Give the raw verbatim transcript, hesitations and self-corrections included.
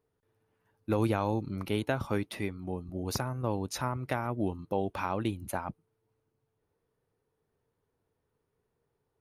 老友唔記得去屯門湖山路參加緩步跑練習